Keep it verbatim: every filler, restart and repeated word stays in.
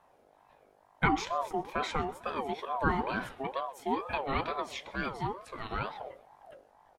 Anschließend verschanzte er sich in Däumig mit dem Ziel, ein weiteres Stralsund zu erreichen.